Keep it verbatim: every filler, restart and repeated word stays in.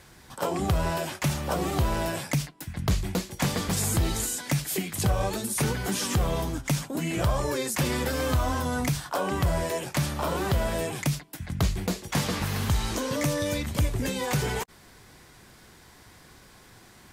Oh I, oh I. Six feet tall and super strong, we always get along. Alright, alright. Ooh, you pick me up.